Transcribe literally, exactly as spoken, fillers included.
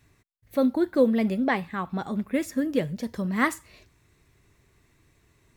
Phần cuối cùng là những bài học mà ông Chris hướng dẫn cho Thomas.